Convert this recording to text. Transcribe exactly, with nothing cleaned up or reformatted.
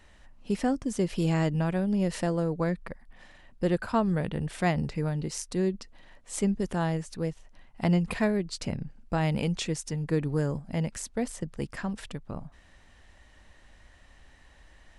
He felt as if he had not only a fellow worker, but a comrade and friend who understood, sympathized with, and encouraged him by an interest and goodwill inexpressibly comfortable.